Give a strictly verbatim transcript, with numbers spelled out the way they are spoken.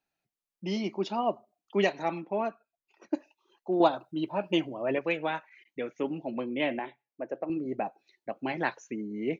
ดีกูชอบกูอยากทำเพราะว่ากูอะมีภาพในหัวไว้แล้วเว้ยว่าเดี๋ยวซุ้มของมึงเนี่ยนะมันจะต้องมีแบบดอกไม้หลากสี